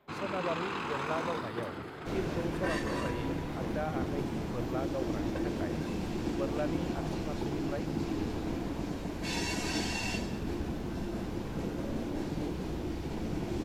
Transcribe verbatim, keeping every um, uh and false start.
सोनाबारि बोरला गावनायाव थिरखौ सरासनस्रायै आगदा आखाइनि बोरला गावग्रानि थाखाय बोरलानि आगसि फारसेनिफ्राय बुजियो।